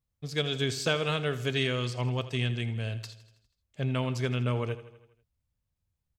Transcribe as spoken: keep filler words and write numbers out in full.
was going to do seven hundred videos on what the ending meant, and no one's going to know what it